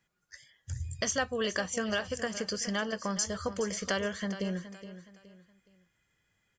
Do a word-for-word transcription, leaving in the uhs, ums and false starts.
Es la publicación gráfica institucional del Consejo Publicitario Argentino.